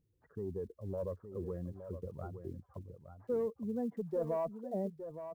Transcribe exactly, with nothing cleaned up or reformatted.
created a lot of awareness for GitLab being public. So you mentioned DevOps, and DevOps,